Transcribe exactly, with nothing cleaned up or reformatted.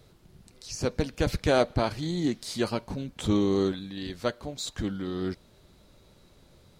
qui s'appelle Kafka à Paris et qui raconte euh, les vacances que le